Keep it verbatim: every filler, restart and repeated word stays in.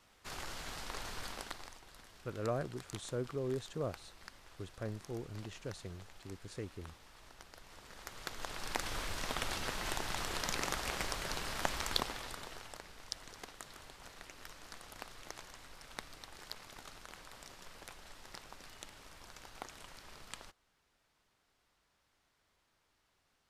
But the light which was so glorious to us was painful and distressing to the Kosekin.